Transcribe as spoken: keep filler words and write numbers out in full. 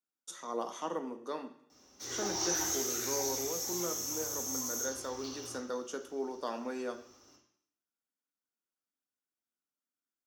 أصحى على أحر من الجمر عشان الضحك والهزار، وكنا بنهرب من المدرسة ونجيب سندوتشات فول وطعمية.